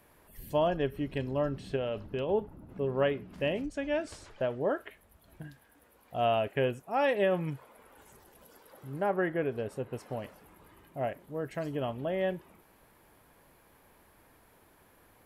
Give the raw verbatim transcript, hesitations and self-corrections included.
fun if you can learn to build the right things, I guess, that work. Because uh, I am not very good at this at this point. Alright, we're trying to get on land.